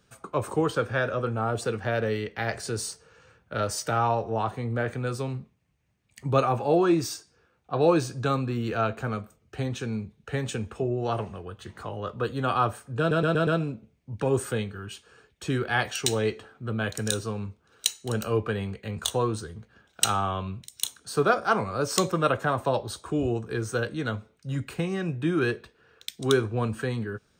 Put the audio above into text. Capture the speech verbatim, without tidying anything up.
Of course, I've had other knives that have had a Axis uh, style locking mechanism, but I've always I've always done the uh, kind of pinch and pinch and pull. I don't know what you call it, but you know, I've done done, done both fingers to actuate the mechanism when opening and closing. Um, so that, I don't know, that's something that I kind of thought was cool, is that, you know, you can do it with one finger.